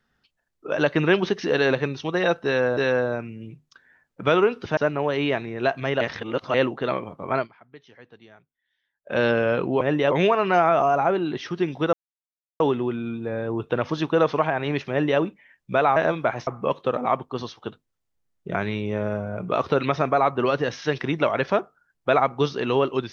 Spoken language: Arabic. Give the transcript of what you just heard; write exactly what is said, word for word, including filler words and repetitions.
لكن رينبو ستة، لكن اسمه ديت فالورنت، فان هو ايه يعني، لا مايله خليط خيال وكده، انا ما حبيتش الحته دي يعني. أه وقال لي عموما انا العاب الشوتينج وكده وال- وال- والتنافسي وكده بصراحه يعني ايه مش مايل لي قوي. بلعب بحس باكتر العاب القصص وكده يعني. آه، باكتر مثلا بلعب دلوقتي اساسن كريد لو عارفها، بلعب جزء اللي هو الاوديسي.